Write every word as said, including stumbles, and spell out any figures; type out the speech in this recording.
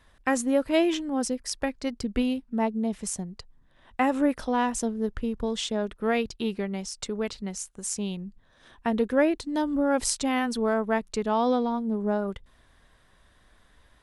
as the occasion was expected to be magnificent. Every class of the people showed great eagerness to witness the scene, and a great number of stands were erected all along the road.